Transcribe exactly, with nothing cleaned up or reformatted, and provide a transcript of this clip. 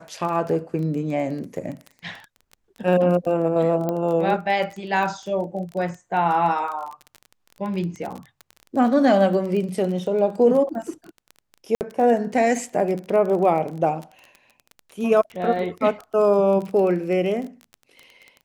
acciato e quindi niente. Eh, Vabbè, ti lascio con questa convinzione. no, non è una convinzione, c'ho la corona schioccata in testa che proprio, guarda, ti ho Ok. proprio fatto polvere.